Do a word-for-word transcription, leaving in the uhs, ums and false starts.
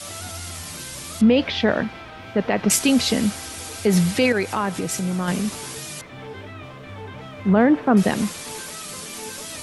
Make sure that that distinction is very obvious in your mind. Learn from them.